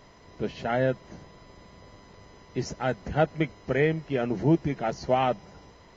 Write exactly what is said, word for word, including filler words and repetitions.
तो शायद इस आध्यात्मिक प्रेम की अनुभूति का स्वाद